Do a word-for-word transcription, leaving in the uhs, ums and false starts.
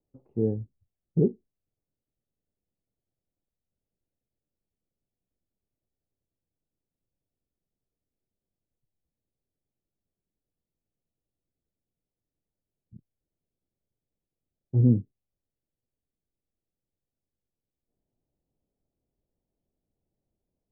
Ok. Oui. Mhm.